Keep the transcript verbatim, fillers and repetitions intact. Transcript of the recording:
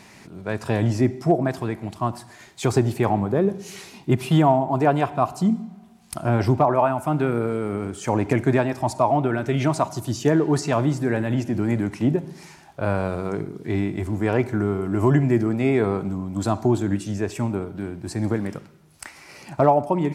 va être réalisé pour mettre des contraintes sur ces différents modèles. Et puis en, en dernière partie, euh, je vous parlerai enfin de, sur les quelques derniers transparents de l'intelligence artificielle au service de l'analyse des données d'Euclide. Euh, et, et vous verrez que le, le volume des données euh, nous, nous impose l'utilisation de, de, de ces nouvelles méthodes. Alors en premier